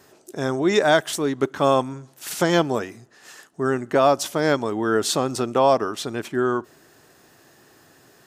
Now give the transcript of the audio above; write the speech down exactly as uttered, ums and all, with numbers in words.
And we actually become family. We're in God's family. We're his sons and daughters. And if you're